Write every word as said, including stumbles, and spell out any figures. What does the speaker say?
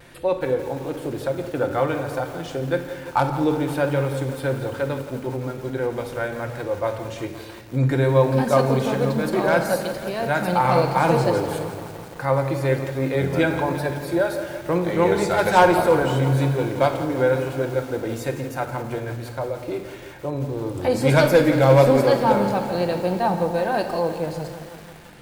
ყველაფერი კომპლექსური საკითხი და გავლენას ახდენს შემდეგ ადგილობრივ საჯარო სივრცეებზე ხედავთ კულტურულ მემკვიდრეობას რა ემართება ბათუმში იმგრევა უნიკალური შენობები რაც რაც არღვევს ქალაქის ერთიან კონცეფციას რომელიცაც არის სწორედ მიმზიდველი ბათუმი ვერასდროს ვერ გახდება ისეთი ცათამბჯენების ქალაქი რომ ვიღაცები გავაკეთებენ ზუსტად ამით აპელირებენ და ამბობენ რომ ეკოლოგიასაც